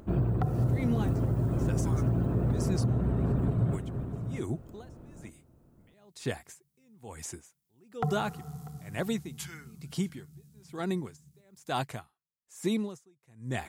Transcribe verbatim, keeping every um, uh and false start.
Streamlined processes, business marketing, which makes you less busy. Mail checks, invoices, legal documents, and everything you need to keep your business running with Stamps dot com. Seamlessly connect